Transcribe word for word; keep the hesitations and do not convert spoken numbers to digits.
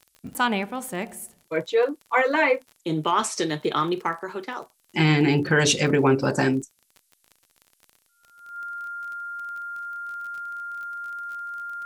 It's on April sixth. Virtual or live. In Boston at the Omni Parker Hotel. And I encourage everyone to attend.